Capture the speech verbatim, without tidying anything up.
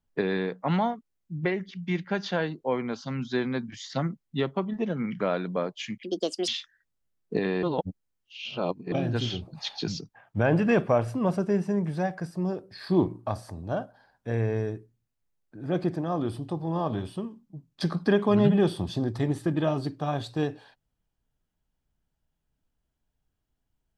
Ee, ama belki birkaç ay oynasam üzerine düşsem yapabilirim galiba. Çünkü Bir geçmiş. e, yıl Bence de. olabilir açıkçası. Bence de yaparsın. Masa tenisinin güzel kısmı şu aslında. Ee, raketini alıyorsun, topunu alıyorsun, çıkıp direkt Hı hı. oynayabiliyorsun. Şimdi teniste birazcık daha işte